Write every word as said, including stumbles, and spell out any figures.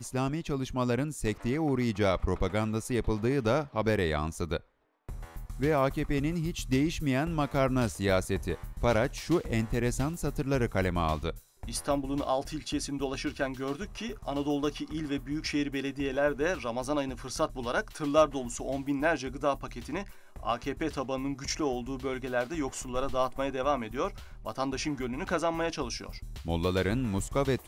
İslami çalışmaların sekteye uğrayacağı propagandası yapıldığı da habere yansıdı. Ve A K P'nin hiç değişmeyen makarna siyaseti. Faraç şu enteresan satırları kaleme aldı. İstanbul'un altı ilçesini dolaşırken gördük ki Anadolu'daki il ve büyükşehir belediyeler de Ramazan ayını fırsat bularak tırlar dolusu on binlerce gıda paketini A K P tabanının güçlü olduğu bölgelerde yoksullara dağıtmaya devam ediyor, vatandaşın gönlünü kazanmaya çalışıyor. Mollaların muska ve